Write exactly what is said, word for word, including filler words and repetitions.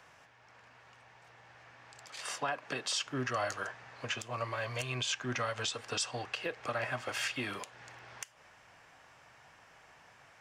flat bit screwdriver, which is one of my main screwdrivers of this whole kit, but I have a few.